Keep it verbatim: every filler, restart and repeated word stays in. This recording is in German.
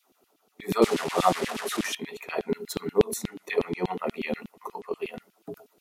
Wir sollten im Rahmen der Zuständigkeiten zum Nutzen der Union agieren und kooperieren.